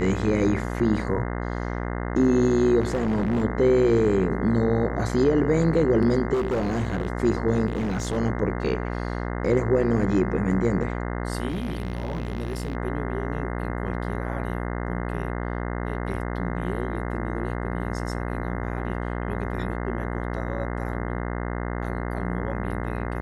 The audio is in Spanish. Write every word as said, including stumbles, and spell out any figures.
dejé ahí fijo. Y, o sea, no, no te, no, así él venga, igualmente te van a dejar fijo en, en la zona porque eres bueno allí, pues, ¿me entiendes? Sí, no, yo me desempeño bien en, en cualquier área, porque eh, estudié y he tenido la experiencia en ambas áreas. Lo que te digo es que me ha costado adaptarme al, al nuevo ambiente en el que